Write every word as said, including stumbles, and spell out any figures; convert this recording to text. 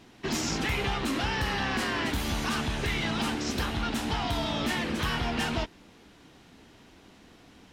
State of mind, I feel unstoppable, and I don't ever